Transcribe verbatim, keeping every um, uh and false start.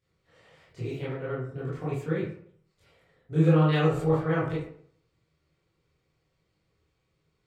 Ticket camera number, number twenty-three. Moving on now to the fourth round pick.